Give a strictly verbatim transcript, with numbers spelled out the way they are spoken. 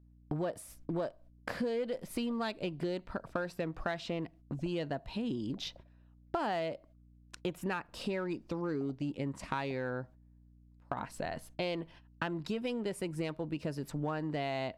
what's what could seem like a good per- first impression via the page, but it's not carried through the entire process. And I'm giving this example because it's one that